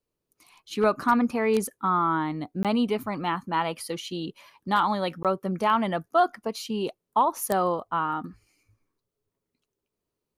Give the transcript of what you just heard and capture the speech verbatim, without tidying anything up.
She wrote commentaries on many different mathematics. So she not only like wrote them down in a book, but she also um,